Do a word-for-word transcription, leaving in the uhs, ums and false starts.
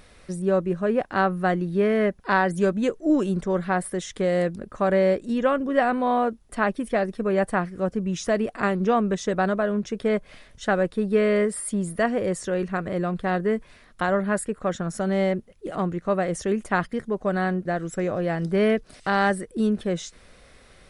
ارزیابی‌های اولیه ارزیابی او اینطور هستش که کار ایران بوده، اما تاکید کرده که باید تحقیقات بیشتری انجام بشه. بنابر اون چه که شبکه سیزده اسرائیل هم اعلام کرده، قرار هست که کارشناسان آمریکا و اسرائیل تحقیق بکنن در روزهای آینده از این کشتی